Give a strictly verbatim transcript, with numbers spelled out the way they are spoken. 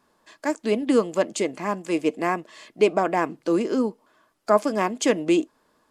các tuyến đường vận chuyển than về Việt Nam để bảo đảm tối ưu, có phương án chuẩn bị